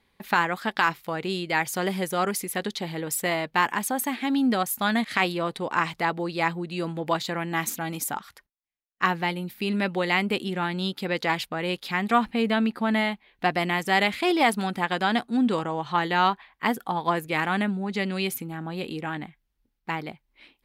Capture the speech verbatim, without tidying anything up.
فراخ غفاری در سال هزار و سیصد و چهل و سه بر اساس همین داستان خیاط و اهدب و یهودی و مباشر و نصرانی ساخت. اولین فیلم بلند ایرانی که به جشنواره کن راه پیدا میکنه و به نظر خیلی از منتقدان اون دوره و حالا از آغازگران موج نوی سینمای ایرانه. بله،